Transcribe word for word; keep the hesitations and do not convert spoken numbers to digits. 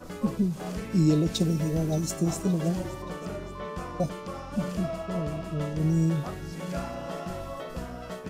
Y el hecho de llegar a este, este lugar venir